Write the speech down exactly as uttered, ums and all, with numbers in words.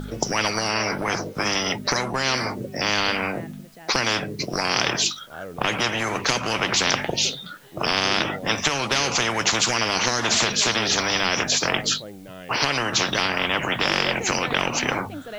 went along with the program and printed lies. I'll give you a couple of examples. Uh, in Philadelphia, which was one of the hardest hit cities in the United States, hundreds are dying every day in Philadelphia.